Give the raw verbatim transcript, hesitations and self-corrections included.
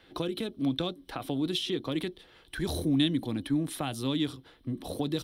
کاری که منتها تفاوتش چیه؟ کاری که توی خونه میکنه، توی اون فضای خود